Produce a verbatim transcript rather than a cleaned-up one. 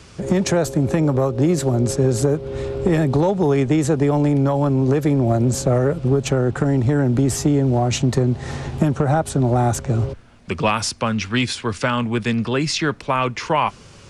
The interesting thing about these ones is that uh, globally these are the only known living ones are, which are occurring here in B C and Washington and perhaps in Alaska. The glass sponge reefs were found within glacier-plowed trough